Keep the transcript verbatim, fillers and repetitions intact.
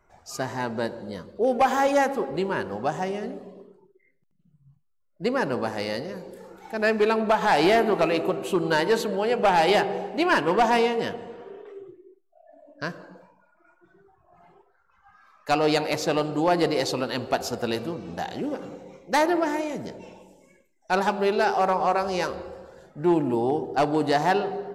sahabatnya. Oh bahaya tuh. Di mana bahayanya? Di mana bahayanya? Kan yang bilang bahaya tuh kalau ikut sunnah aja semuanya bahaya. Di mana bahayanya? Hah? Kalau yang eselon dua jadi eselon empat setelah itu, enggak juga. Enggak ada bahayanya. Alhamdulillah orang-orang yang dulu Abu Jahal